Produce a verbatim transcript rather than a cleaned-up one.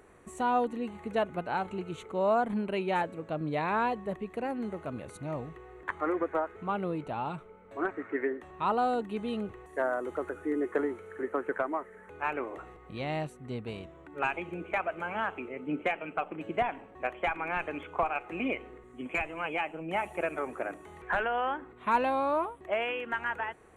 Saud ligi kejat bat art ligi skor nriyat ro kam yad da pikran ro kam yas ngau. Halo batak. Manu ita. Mana si Giving? Halo Giving. Ka lokal taksi ni kali kali kau cakap. Halo. Yes David. Lari jingsia bat manga pi jingsia dan satu bikidan. Dak sia manga dan skor asli. Jingsia juga ya jurumnya keren rom keren. Halo. Halo. Eh manga bat.